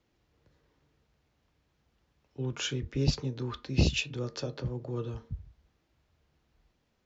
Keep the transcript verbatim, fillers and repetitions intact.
лучшие песни две тысячи двадцатого года